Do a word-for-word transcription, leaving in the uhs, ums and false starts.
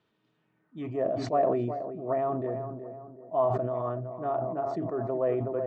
you get a slightly rounded off and on, not not super delayed, but